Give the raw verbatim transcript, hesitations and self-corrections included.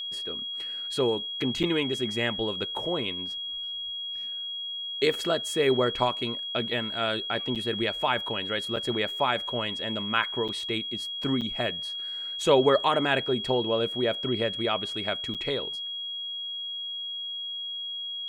system. So continuing this example of the coins, if let's say we're talking again, uh, I think you said we have five coins, right? So let's say we have five coins and the macro state is three heads. So we're automatically told, well, if we have three heads, we obviously have two tails.